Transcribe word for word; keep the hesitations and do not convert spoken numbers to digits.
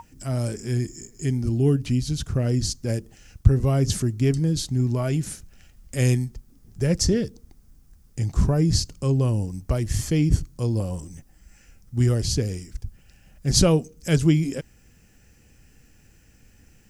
uh, in the Lord Jesus Christ that provides forgiveness, new life, and that's it. In Christ alone, by faith alone, we are saved. And so as we